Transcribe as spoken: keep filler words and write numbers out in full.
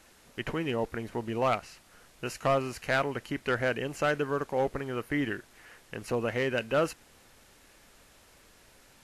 between the openings will be less. This causes cattle to keep their head inside the vertical opening of the feeder, and so the hay that does